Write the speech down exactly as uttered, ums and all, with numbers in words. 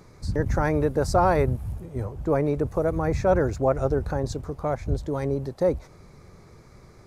You're trying to decide, you know, do I need to put up my shutters? What other kinds of precautions do I need to take?